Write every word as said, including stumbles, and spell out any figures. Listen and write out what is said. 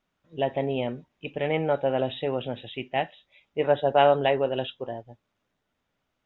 La teníem, i prenent nota de les seues necessitats, li reservàvem l'aigua de l'escurada.